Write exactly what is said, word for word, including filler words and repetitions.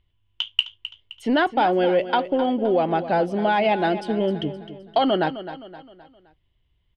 Tinapa nwere akụrụngwa ụwa maka azụmahịa na ntụrụndụ. Ọ nọ na